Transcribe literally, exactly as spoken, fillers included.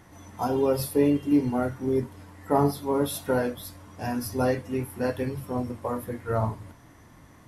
I was faintly marked with transverse stripes and slightly flattened from the perfect round.